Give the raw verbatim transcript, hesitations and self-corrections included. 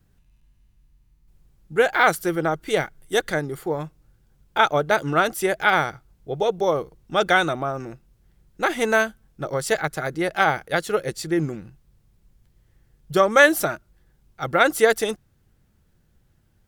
Bere a Stephen Appiah yɛ kandifoɔ a ɔda mmeranteɛ a wɔbɔ bɔɔl ma Ghana man no, na hena na ɔhyɛ atadeɛ a yɛakyerɛw akyire num? John Mensah, aberanteɛ ten